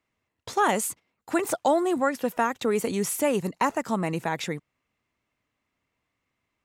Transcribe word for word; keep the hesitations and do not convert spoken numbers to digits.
Plus, Quince only works with factories that use safe and ethical manufacturing.